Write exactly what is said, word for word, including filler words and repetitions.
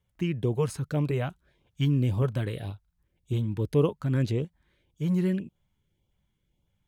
ᱞᱟᱹᱠᱛᱤ ᱰᱚᱜᱚᱨ ᱥᱟᱠᱟᱢ ᱨᱮᱭᱟᱜ ᱤᱧ ᱱᱮᱦᱚᱨ ᱫᱟᱲᱮᱭᱟᱜᱼᱟ ᱾ ᱤᱧ ᱵᱚᱛᱚᱨᱚᱜ ᱠᱟᱱᱟ ᱡᱮ ᱤᱧᱨᱮᱱ